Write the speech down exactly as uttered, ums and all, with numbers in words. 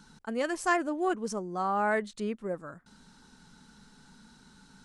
On the other side of the wood was a large, deep river.